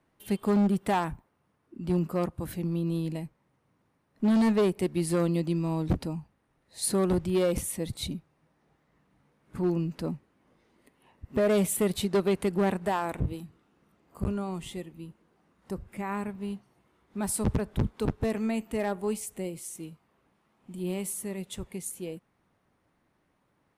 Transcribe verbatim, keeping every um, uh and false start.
fecondità di un corpo femminile. Non avete bisogno di molto, solo di esserci. Punto. Per esserci dovete guardarvi, conoscervi, toccarvi, ma soprattutto permettere a voi stessi di essere ciò che siete.